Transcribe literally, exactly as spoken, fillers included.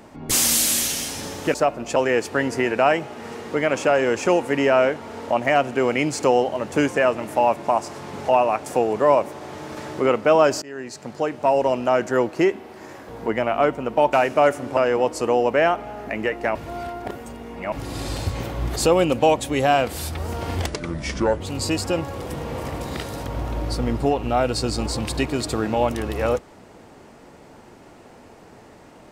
Get us up in Chauliere Springs here today. We're going to show you a short video on how to do an install on a two thousand five plus Hilux four-wheel drive. We've got a Bellows Series complete bolt-on no drill kit. We're going to open the box A both and tell you what's it all about and get going. Hang on. So in the box we have your instruction system, some important notices and some stickers to remind you that